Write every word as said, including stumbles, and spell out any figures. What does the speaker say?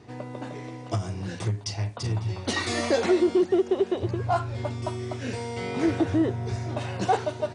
Unprotected.